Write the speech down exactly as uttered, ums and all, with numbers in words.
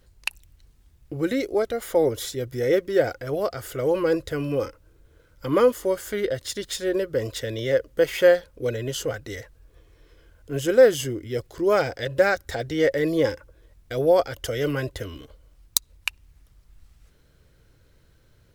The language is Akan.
Wuli Waterfalls yɛ beaeɛ bi a ɛwɔ Aflawo mantam mu a amanfoɔ firi akyirikyiri ne bɛnkyɛneɛ bɛhwɛ wɔn ani so adeɛ. Nzulezu yɛ kuro a ɛda Tadeɛ ani a ɛwɔ Atɔyɛ mantam mu.